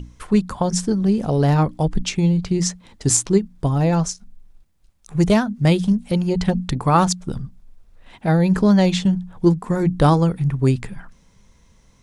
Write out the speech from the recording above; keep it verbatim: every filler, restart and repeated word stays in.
If we constantly allow opportunities to slip by us without making any attempt to grasp them, our inclination will grow duller and weaker.